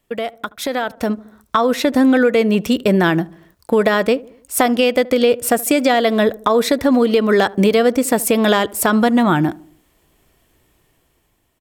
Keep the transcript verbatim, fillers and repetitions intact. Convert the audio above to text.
യുടെ അക്ഷരാർത്ഥം ഔഷധങ്ങളുടെ നിധി എന്നാണ്. കൂടാതെ സങ്കേതത്തിലെ സസ്യജാലങ്ങൾ ഔഷധമൂല്യമുള്ള നിരവധി സസ്യങ്ങളാൽ സമ്പന്നമാണ്.